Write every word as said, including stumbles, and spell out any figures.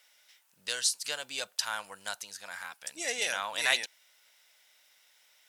there's gonna be a time where nothing's gonna happen. Yeah, yeah. You know, and yeah, I. Yeah.